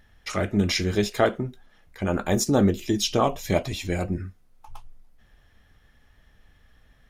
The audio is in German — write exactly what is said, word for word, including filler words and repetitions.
schreitenden Schwierigkeiten kann ein einzelner Mitgliedstaat fertig werden.